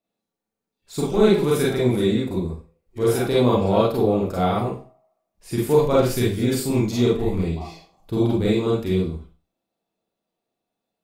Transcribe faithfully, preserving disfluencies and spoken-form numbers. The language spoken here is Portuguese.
Suponha que você tem um veículo, você tem uma moto ou um carro. Se for para o serviço um dia por mês, tudo bem mantê-lo.